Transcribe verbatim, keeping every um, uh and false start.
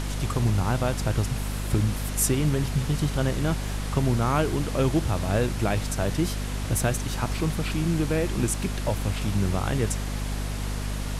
die Kommunalwahl zweitausendfünfzehn, wenn ich mich richtig daran erinnere, Kommunal- und Europawahl gleichzeitig. Das heißt, ich habe schon verschieden gewählt und es gibt auch verschiedene Wahlen. Jetzt